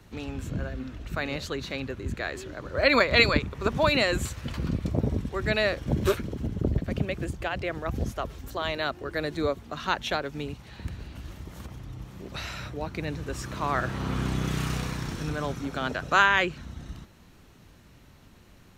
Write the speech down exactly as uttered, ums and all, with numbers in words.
means that I'm financially chained to these guys forever. Anyway, anyway, the point is, we're gonna, if I can make this goddamn ruffle stop flying up, we're gonna do a, a hot shot of me walking into this car in the middle of Uganda. Bye!